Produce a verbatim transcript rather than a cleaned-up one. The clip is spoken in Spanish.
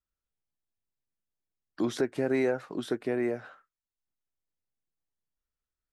¿Usted qué haría? ¿Usted qué haría?